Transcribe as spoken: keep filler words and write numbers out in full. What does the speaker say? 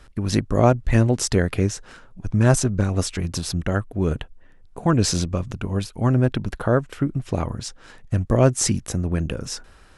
It was a broad paneled staircase with massive balustrades of some dark wood, cornices above the doors ornamented with carved fruit and flowers, and broad seats in the windows.